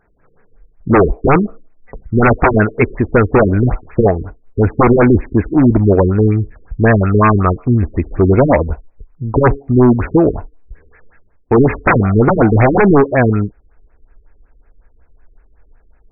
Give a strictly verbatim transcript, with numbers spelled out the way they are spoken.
låten, men att det är en existentiell nattsång, en surrealistisk ordmålning med en och annan insiktsfull rad. Gott nog så. Och det stämmer väl, det här är nog en